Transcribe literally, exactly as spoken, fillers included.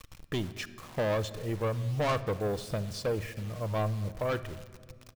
speech caused a remarkable sensation among the party.